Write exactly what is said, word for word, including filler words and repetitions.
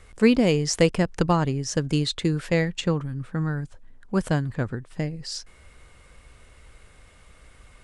Three days they kept the bodies of these two fair children from earth with uncovered face.